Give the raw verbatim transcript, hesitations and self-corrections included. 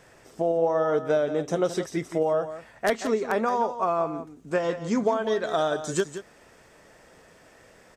for the Nintendo sixty-four. Actually, I know um, that you wanted uh, to just